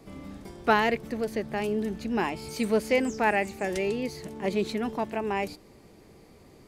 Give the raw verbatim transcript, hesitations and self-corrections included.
Para que você está indo demais. Se você não parar de fazer isso, a gente não compra mais.